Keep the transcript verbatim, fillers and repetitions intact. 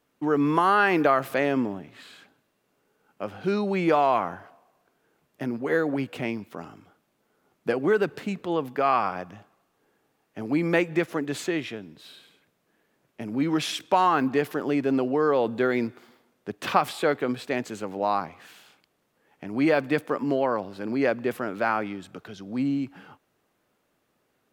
remind our families of who we are and where we came from. That we're the people of God and we make different decisions and we respond differently than the world during the tough circumstances of life. And we have different morals and we have different values because we